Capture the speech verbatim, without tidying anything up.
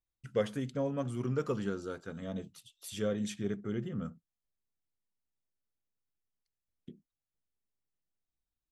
İlk başta ikna olmak zorunda kalacağız zaten. Yani t- ticari ilişkiler hep böyle değil mi?